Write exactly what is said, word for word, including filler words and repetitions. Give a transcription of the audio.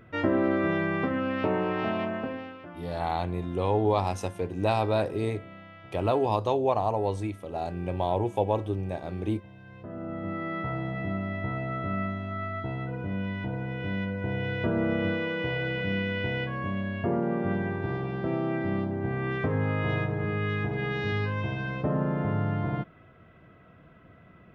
يعني اللي هو هسافر لها بقى ايه، كلو هدور على وظيفة، لأن معروفة برضو إن أمريكا